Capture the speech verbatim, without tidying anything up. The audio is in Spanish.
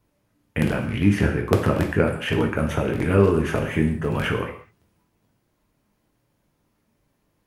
En las milicias de Costa Rica llegó a alcanzar el grado de sargento mayor.